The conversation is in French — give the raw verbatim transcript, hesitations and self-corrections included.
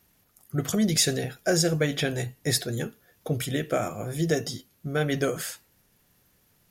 Le premier dictionnaire azerbaïdjanais-estonien compilé par Vidadi Mamedov.